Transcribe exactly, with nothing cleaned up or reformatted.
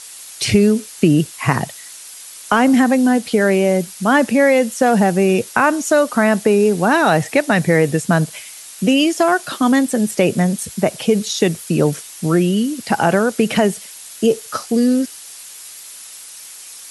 to be had. I'm having my period. My period's so heavy. I'm so crampy. Wow, I skipped my period this month. These are comments and statements that kids should feel free to utter because it clues